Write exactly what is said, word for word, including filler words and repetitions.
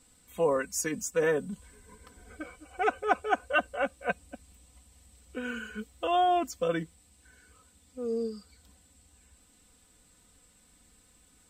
for it since then. Oh, it's funny.